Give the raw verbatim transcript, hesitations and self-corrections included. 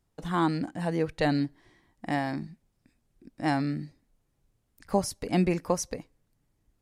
att han hade gjort en eh, um, Cosby, en Bill Cosby.